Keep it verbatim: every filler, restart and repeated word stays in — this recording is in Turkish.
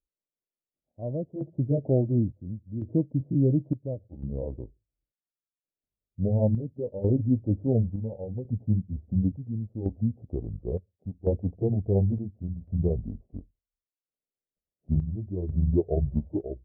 Hava çok sıcak olduğu için birçok kişi yarı çıplak bulunuyordu. Muhammed de ağır bir taşı omzuna almak için üstündeki geniş örtüyü çıkarınca çıplaklıktan utandı ve kendisinden geçti. Kendine geldiğinde amcası